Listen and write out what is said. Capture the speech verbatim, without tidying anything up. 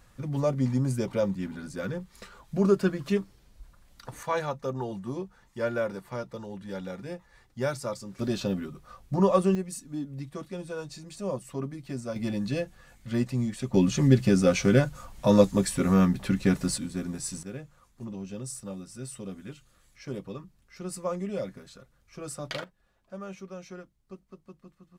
Bunlar bildiğimiz deprem diyebiliriz yani. Burada tabii ki fay hatlarının olduğu yerlerde, fay hatlarının olduğu yerlerde yer sarsıntıları yaşanabiliyordu. Bunu az önce biz bir dikdörtgen üzerinden çizmiştim ama soru bir kez daha gelince reytingi yüksek olduğu için bir kez daha şöyle anlatmak istiyorum. Hemen bir Türkiye haritası üzerinde sizlere. Bunu da hocanız sınavda size sorabilir. Şöyle yapalım. Şurası Van Gölü ya arkadaşlar. Şurası Hatay. Hemen şuradan şöyle pıt pıt pıt pıt pıt pıt